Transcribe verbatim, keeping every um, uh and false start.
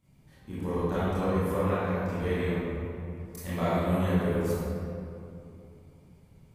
y por lo tanto fueron al cautiverio en Babilonia, pero